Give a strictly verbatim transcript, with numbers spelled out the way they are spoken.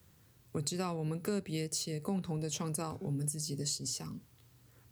我知道我们个别且共同的创造我们自己的实相，